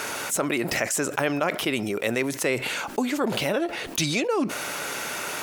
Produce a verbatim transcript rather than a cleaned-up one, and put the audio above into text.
somebody in Texas, I'm not kidding you, and they would say, oh, you're from Canada? Do you know